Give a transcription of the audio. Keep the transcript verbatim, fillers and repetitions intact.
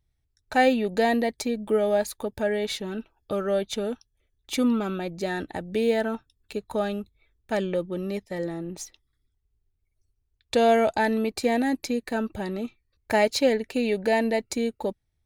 Ka Uganda Tea Growers Cooperation oroco cuma majan abiro ki kony pa lobo Netherlands. Toro and Mityana Tea Company kacel ki Uganda Tea Co